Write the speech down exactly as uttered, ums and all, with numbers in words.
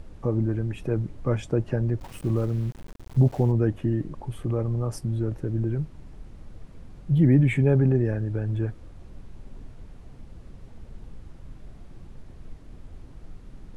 yapabilirim? İşte başta kendi kusurlarım, bu konudaki kusurlarımı nasıl düzeltebilirim gibi düşünebilir yani bence.